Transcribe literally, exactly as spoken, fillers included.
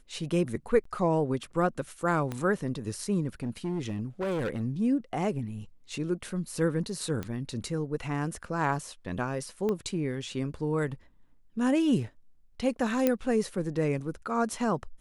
She gave the quick call which brought the Frau Wirthin to the scene of confusion, where, in mute agony, she looked from servant to servant until, with hands clasped and eyes full of tears, she implored, "Marie, take the higher place for the day, and with God's help,